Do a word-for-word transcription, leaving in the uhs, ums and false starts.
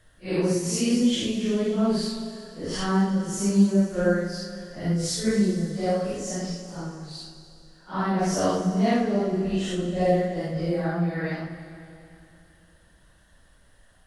It was the season she enjoyed most, the time of the singing of birds and the springing of delicate scented flowers. I myself never loved the beach better than did our Miriam.